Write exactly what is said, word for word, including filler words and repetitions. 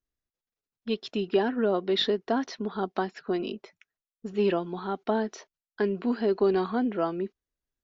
یکدیگر را به شدت محبت کنید، زیرا محبت انبوه گناهان را می‌پوشاند.